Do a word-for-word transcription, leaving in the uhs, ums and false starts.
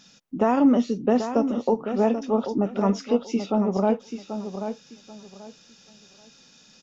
Daarom is het best dat er ook gewerkt wordt met transcripties van gebruik.